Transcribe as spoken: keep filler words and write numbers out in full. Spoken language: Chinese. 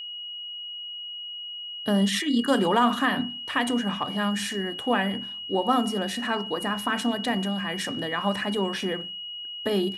嗯，是一个流浪汉，他就是好像是突然我忘记了是他的国家发生了战争还是什么的，然后他就是被